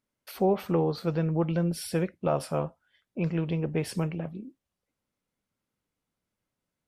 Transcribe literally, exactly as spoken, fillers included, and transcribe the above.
Four floors within Woodlands Civic Plaza, including a basement level.